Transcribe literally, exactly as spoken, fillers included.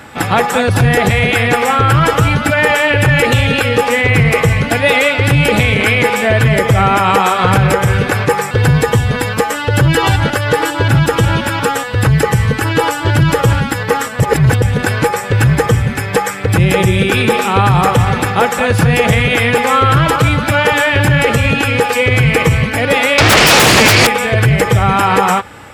हट से वाजिब नहीं से रेखी है दरकार। तेरी आप हट से वाजिब नहीं से रेखी है दरकार।